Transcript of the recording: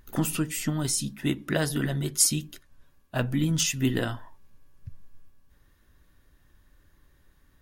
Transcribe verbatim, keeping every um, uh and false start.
Cette construction est située place de la Metzig à Blienschwiller.